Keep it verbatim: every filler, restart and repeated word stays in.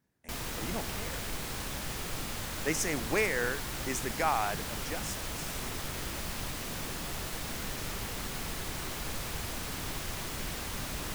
And you don't care. They say, where is the God of justice?